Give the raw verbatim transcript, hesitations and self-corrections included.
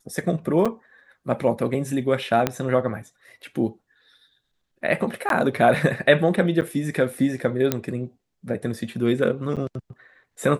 Você comprou, mas pronto, alguém desligou a chave e você não joga mais. Tipo, é complicado, cara. É bom que a mídia física, física mesmo, que nem vai ter no City dois, não, você não